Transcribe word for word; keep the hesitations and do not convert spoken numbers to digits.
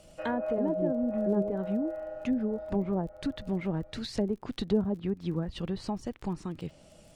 Interview. L'interview du jour. Bonjour à toutes, bonjour à tous à l'écoute de Radio Diois sur le cent sept point cinq F M.